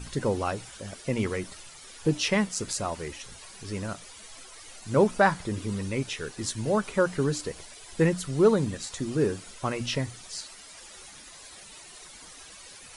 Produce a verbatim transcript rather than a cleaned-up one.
practical life, at any rate, the chance of salvation is enough. No fact in human nature is more characteristic than its willingness to live on a chance.